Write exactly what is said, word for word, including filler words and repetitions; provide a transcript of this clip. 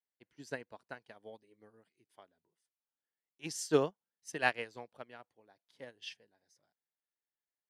est plus important qu'avoir des murs et de faire de la bouffe. Et ça, c'est la raison première pour laquelle je fais de la restauration.